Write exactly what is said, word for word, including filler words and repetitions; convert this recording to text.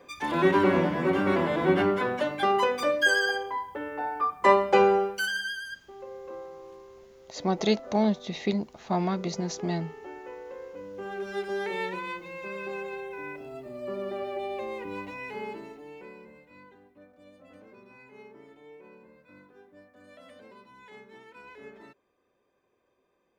Смотреть полностью фильм «Фома бизнесмен».